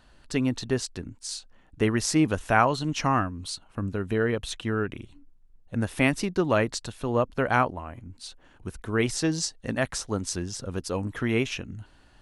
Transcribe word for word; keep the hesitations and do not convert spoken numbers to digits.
into distance, they receive a thousand charms from their very obscurity, and the fancy delights to fill up their outlines with graces and excellences of its own creation.